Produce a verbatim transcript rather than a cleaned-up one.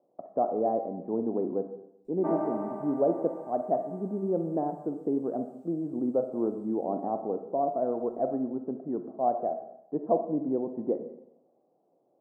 dot A I and join the waitlist. In addition, if you like the podcast, if you could do me a massive favor and please leave us a review on Apple or Spotify or wherever you listen to your podcast. This helps me be able to get